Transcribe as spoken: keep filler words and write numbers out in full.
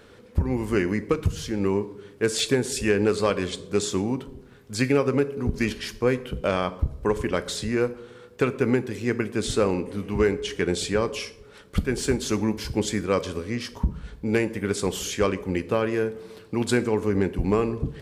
promoveu e patrocinou assistência nas áreas da saúde, designadamente no que diz respeito à profilaxia, tratamento e reabilitação de doentes carenciados, pertencentes a grupos considerados de risco, na integração social e comunitária, no desenvolvimento humano